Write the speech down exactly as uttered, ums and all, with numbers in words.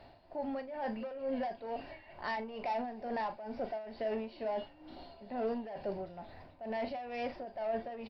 खूप म्हणजे हतबल होऊन जातो आणि काय म्हणतो ना आपण स्वतःवरचा विश्वास ढळून जातो पूर्ण. पण अशा वेळेस स्वतःवरचा